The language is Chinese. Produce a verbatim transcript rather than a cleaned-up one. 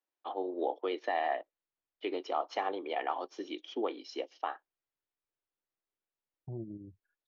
然后我会在这个叫家里面，然后自己做一些饭。嗯，